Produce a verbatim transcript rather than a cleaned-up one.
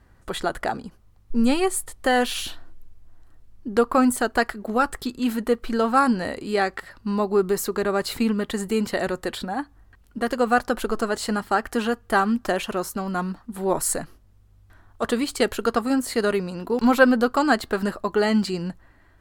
pośladkami. Nie jest też do końca tak gładki i wydepilowany, jak mogłyby sugerować filmy czy zdjęcia erotyczne. Dlatego warto przygotować się na fakt, że tam też rosną nam włosy. Oczywiście, przygotowując się do rimingu, możemy dokonać pewnych oględzin